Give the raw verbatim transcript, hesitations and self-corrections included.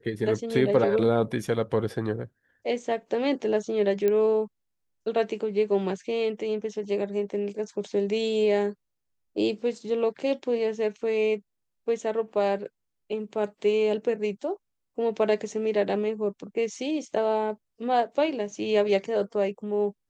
Que La hicieron, sí, señora para darle lloró. la noticia a la pobre señora. Exactamente, la señora lloró. Al ratico llegó más gente y empezó a llegar gente en el transcurso del día. Y pues yo lo que pude hacer fue pues arropar en parte al perrito como para que se mirara mejor, porque sí, estaba ma- paila, sí, había quedado todo ahí como